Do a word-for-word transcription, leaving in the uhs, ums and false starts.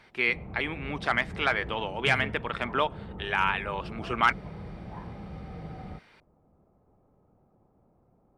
que hay mucha mezcla de todo. Obviamente, por ejemplo, la, los musulmanes